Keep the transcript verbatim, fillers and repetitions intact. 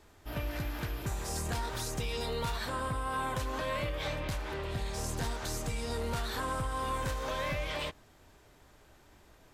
Stop stealing my heart away. Stop stealing my heart away.